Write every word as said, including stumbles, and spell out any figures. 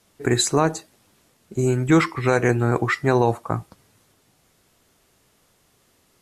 прислать, и индюшку жареную уж неловко.